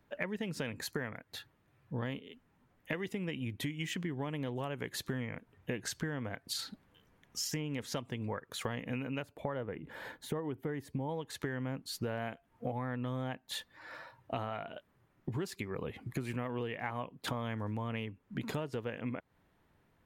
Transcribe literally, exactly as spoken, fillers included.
everything's an experiment, right? Everything that you do, you should be running a lot of experiment experiments, seeing if something works, right? And, and that's part of it. Start with very small experiments that are not uh, risky, really, because you're not really out time or money because of it. And